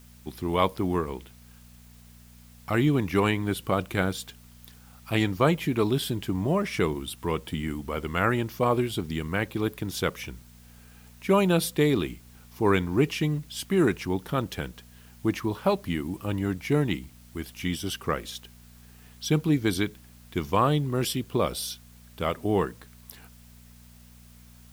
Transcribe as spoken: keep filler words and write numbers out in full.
throughout the world. Are you enjoying this podcast? I invite you to listen to more shows brought to you by the Marian Fathers of the Immaculate Conception. Join us daily for enriching spiritual content, which will help you on your journey with Jesus Christ. Simply visit divine mercy plus dot org.